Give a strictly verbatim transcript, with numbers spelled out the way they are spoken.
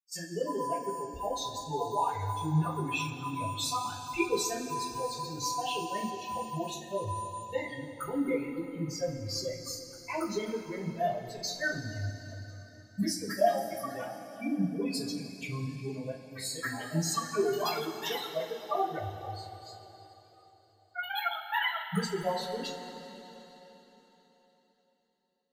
send little electrical pulses through a wire to another machine on the other side. People send these pulses in a special language called Morse code. Then, one day in eighteen seventy-six, Alexander Graham Bell was experimenting. Mister Bell figured out human voices can be turned into an electrical signal and sent through a wire just like the telegraph pulses. Mister Bell's first